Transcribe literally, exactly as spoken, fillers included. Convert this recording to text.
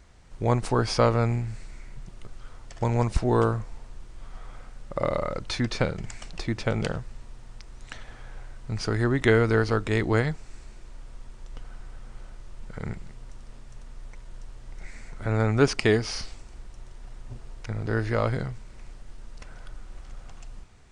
one four seven, one one four, uh, two ten, two ten there. And so here we go, there's our gateway. And, and then in this case, you know, there's Yahoo.